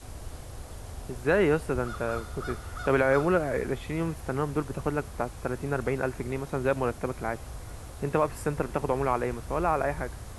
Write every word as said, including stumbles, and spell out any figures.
ازاي يا اسطى؟ ده انت كنت، طب العمولة عشرين يوم تستناهم دول بتاخد لك بتاع تلاتين اربعين الف جنيه مثلا زي مرتبك العادي. انت بقى في السنتر بتاخد عمولة على ايه مثلا؟ ولا على اي حاجة؟